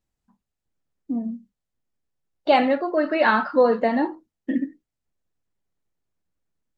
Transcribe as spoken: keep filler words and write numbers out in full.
हम्म। कैमरे को कोई कोई आंख बोलता है ना।